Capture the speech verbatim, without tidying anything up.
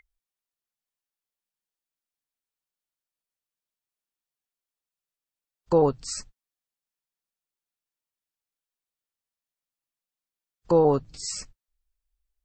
goats, goats.